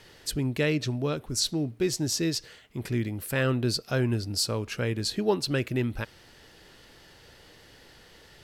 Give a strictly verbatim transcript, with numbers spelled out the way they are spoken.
to engage and work with small businesses, including founders, owners and sole traders who want to make an impact.